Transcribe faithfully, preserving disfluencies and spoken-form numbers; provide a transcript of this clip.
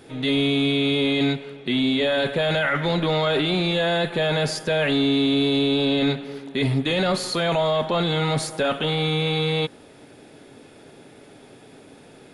الدين إياك نعبد وإياك نستعين اهدنا الصراط المستقيم